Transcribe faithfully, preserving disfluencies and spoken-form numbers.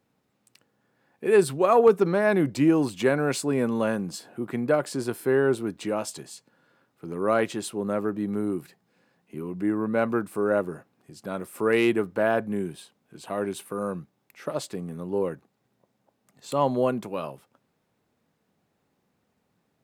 It is well with the man who deals generously and lends, who conducts his affairs with justice. For the righteous will never be moved. He will be remembered forever. He is not afraid of bad news. His heart is firm, trusting in the Lord. Psalm one twelve.